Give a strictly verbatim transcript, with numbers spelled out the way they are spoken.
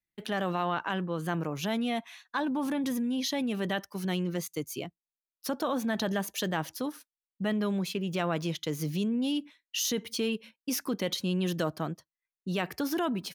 deklarowała albo zamrożenie, albo wręcz zmniejszenie wydatków na inwestycje. Co to oznacza dla sprzedawców? Będą musieli działać jeszcze zwinniej, szybciej i skuteczniej niż dotąd. Jak to zrobić